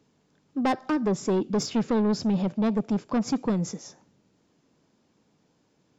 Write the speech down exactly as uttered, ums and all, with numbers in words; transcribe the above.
But others say the street follows may have negative consequences.